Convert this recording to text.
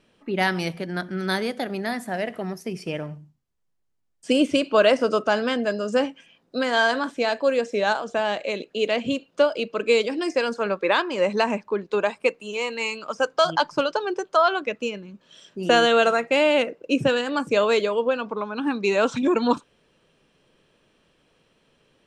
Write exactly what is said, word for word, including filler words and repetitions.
Pirámides que no- nadie termina de saber cómo se hicieron. Sí, sí, por eso, totalmente. Entonces, me da demasiada curiosidad, o sea, el ir a Egipto y porque ellos no hicieron solo pirámides, las esculturas que tienen, o sea, todo, Sí, absolutamente todo lo que tienen. O sea, sí. de verdad que, y se ve demasiado bello, bueno, por lo menos en video se ve hermoso.